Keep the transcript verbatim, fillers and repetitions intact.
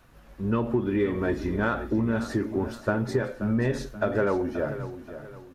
No podria imaginar una circumstància més agreujant.